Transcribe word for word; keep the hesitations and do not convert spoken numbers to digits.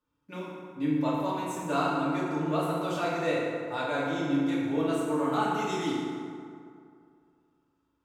ನು ನಿಮ್ ಪರ್ಫಾರ್ಮೆನ್ಸ್ ಇಂದ ನಮ್ಗೆ ತುಂಬಾ ಸಂತೋಷ ಆಗಿದೆ, ಹಾಗಾಗಿ ನಿಮ್ಗೆ ಬೋನಸ್ ಕೊಡೋಣ ಅಂತಿದೀವಿ.